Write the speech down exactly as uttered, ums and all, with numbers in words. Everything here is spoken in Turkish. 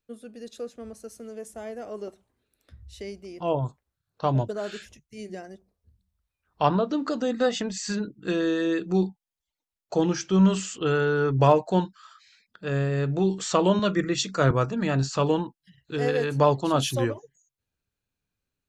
bir de çalışma masasını vesaire alır. Şey değil. Aa, O tamam. kadar da küçük değil yani. Anladığım kadarıyla şimdi sizin e, bu konuştuğunuz e, balkon e, bu salonla birleşik galiba değil mi? Yani salon Evet, e, evet. balkona Şimdi açılıyor. salon